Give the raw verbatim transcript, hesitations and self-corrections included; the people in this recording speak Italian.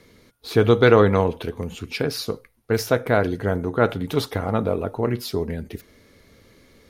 Si adoperò inoltre con successo per staccare il Granducato di Toscana dalla coalizione antifascista.